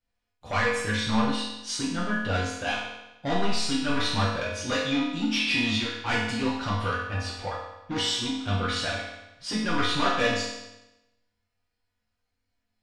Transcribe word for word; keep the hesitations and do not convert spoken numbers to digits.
Quiets their snores, Sleep Number does that. Only Sleep Number smart beds let you each choose your ideal comfort and support. Your Sleep Number setting. Sleep Number smart beds